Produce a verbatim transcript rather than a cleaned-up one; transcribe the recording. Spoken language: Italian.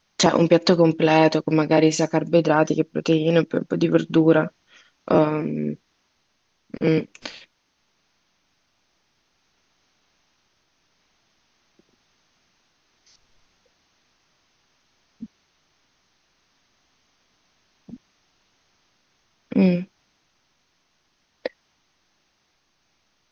Cioè un piatto completo con magari sia carboidrati che proteine, e poi un po' di verdura. Um, mm. Mm.